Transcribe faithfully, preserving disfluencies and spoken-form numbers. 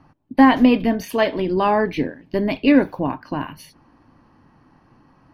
That made them slightly larger than the Iroquois class.